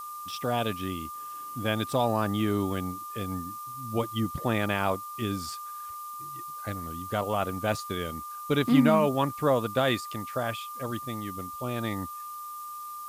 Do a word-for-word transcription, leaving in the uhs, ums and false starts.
strategy, then it's all on you, and and what you plan out is, I don't know, you've got a lot invested in. But if you mm-hmm. know one throw of the dice can trash everything you've been planning,